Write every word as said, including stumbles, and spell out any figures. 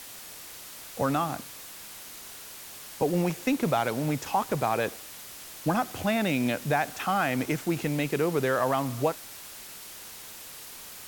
or not. But when we think about it, when we talk about it, we're not planning that time, if we can make it over there, around what